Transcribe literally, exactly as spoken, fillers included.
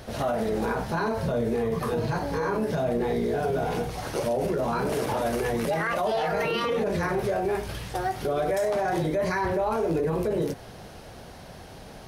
Thời mạt Pháp, thời này hắc ám, thời này là hỗn loạn, thời này đấu cả cái thứ cái than chân á. Rồi cái gì cái than đó là mình không có nhìn.